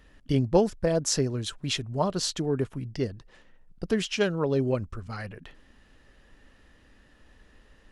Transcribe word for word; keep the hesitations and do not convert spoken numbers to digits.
Being both bad sailors, we should want a steward if we did, but there's generally one provided.